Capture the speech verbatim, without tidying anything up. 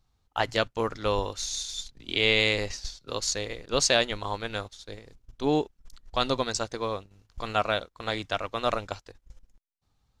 allá por los diez doce doce años más o menos. eh, ¿Tú cuándo comenzaste con, con la, ra- con la guitarra? ¿Cuándo arrancaste?